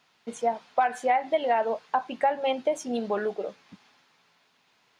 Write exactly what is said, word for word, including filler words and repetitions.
Pubescencia parcial delgado apicalmente sin involucro.